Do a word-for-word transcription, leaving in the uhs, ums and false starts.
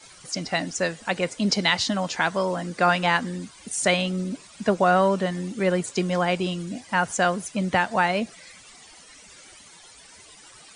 in terms of, I guess, international travel and going out and seeing the world and really stimulating ourselves in that way.